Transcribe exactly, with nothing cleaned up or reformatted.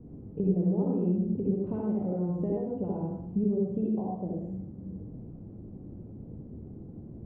In the morning, if you come at around seven o'clock, you will see otters.